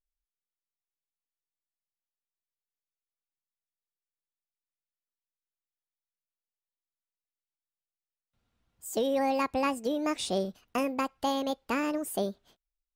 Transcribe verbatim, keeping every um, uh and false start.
Sur la place du marché, un baptême est annoncé.